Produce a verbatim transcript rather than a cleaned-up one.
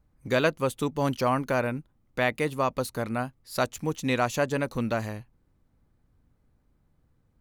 ਗਲਤ ਵਸਤੂ ਪਹੁੰਚਾਉਣ ਕਾਰਨ ਪੈਕੇਜ ਵਾਪਸ ਕਰਨਾ ਸੱਚਮੁੱਚ ਨਿਰਾਸ਼ਾਜਨਕ ਹੁੰਦਾ ਹੈ।